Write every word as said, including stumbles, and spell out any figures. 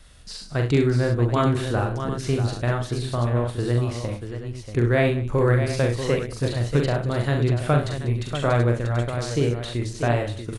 I do remember one flood that seems about as far off as anything, the rain pouring so thick that I put out my hand in front of me to try whether I could see it through the veil of the